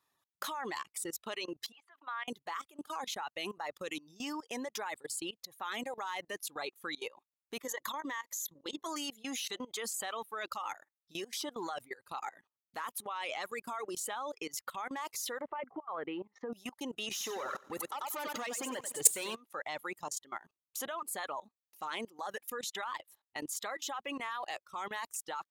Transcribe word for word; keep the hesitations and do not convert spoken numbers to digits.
CarMax is putting peace of mind back in car shopping by putting you in the driver's seat to find a ride that's right for you. Because at CarMax, we believe you shouldn't just settle for a car. You should love your car. That's why every car we sell is CarMax certified quality, so you can be sure with upfront pricing that's the same for every customer. So don't settle. Find love at first drive and start shopping now at CarMax dot